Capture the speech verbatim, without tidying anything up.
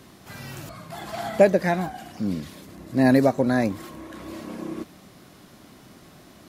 tới từ khăn á nè này bà con này